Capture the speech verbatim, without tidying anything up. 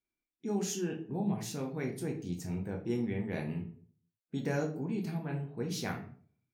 又是罗马社会最底层的边缘人，彼得鼓励他们回想